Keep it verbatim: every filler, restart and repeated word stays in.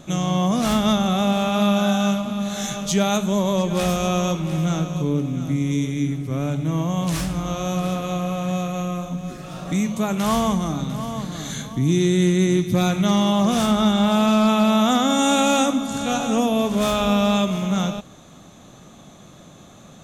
জবাব না করবি পানহা বিপানহা বিপানহা খারবাম না